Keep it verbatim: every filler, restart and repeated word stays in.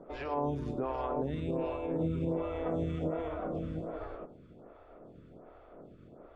جاودانه